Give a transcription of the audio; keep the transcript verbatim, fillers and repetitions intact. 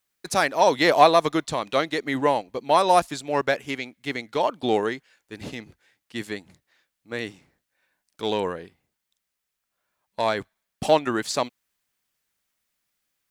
Attained. Oh yeah, I love a good time. Don't get me wrong. But my life is more about giving, giving God glory than him giving me glory. I ponder if some